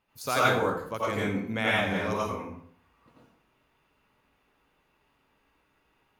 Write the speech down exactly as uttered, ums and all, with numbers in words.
Cyborg, Cyborg fucking mad, man. I love him.